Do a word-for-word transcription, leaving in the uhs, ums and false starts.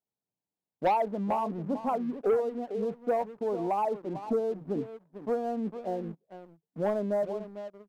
Wives and moms, is this how you orient yourself toward life and kids and friends and one another?